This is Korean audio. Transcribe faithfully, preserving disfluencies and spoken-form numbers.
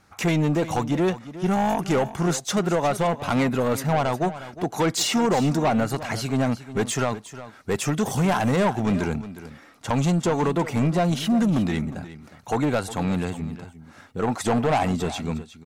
막혀 있는데 거기를 이렇게 옆으로 스쳐 들어가서 방에 들어가서 생활하고 또 그걸 치울 엄두가 안 나서 다시 그냥 외출하고, 외출도 거의 안 해요, 그분들은. 정신적으로도 굉장히 힘든 분들입니다. 거길 가서 정리를 해줍니다. 여러분 그 정도는 아니죠, 지금.